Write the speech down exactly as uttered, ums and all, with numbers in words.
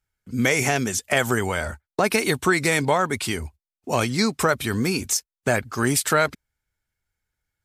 mayhem is everywhere, like at your pregame barbecue. While you prep your meats, that grease trap